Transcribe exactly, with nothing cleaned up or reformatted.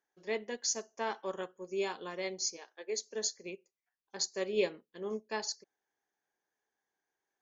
Si el dret d'acceptar o repudiar l'herència hagués prescrit, estaríem en un cas clàssic de dret privatiu.